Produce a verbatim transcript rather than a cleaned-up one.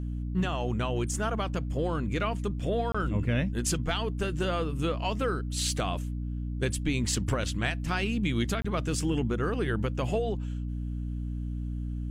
No, no, it's not about the porn. Get off the porn. Okay. It's about the, the, the other stuff that's being suppressed. Matt Taibbi, we talked about this a little bit earlier, but the whole